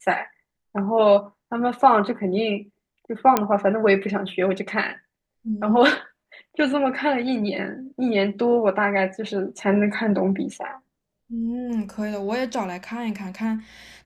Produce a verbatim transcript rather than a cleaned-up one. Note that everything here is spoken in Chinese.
赛，然后他们放就肯定就放的话，反正我也不想学，我就看，然后就这么看了一年一年多，我大概就是才能看懂比赛。嗯，可以的，我也找来看一看，看